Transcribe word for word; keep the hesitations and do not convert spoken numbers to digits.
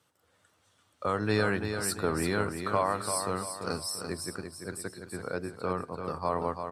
Earlier in his career, Karl served as executive editor of the Harvard